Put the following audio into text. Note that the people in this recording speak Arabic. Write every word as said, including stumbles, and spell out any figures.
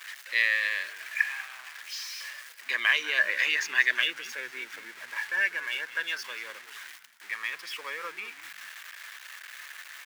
جمعيه هي اسمها جمعيه الصيادين، فبيبقى تحتها جمعيات تانية صغيره. الجمعيات الصغيره دي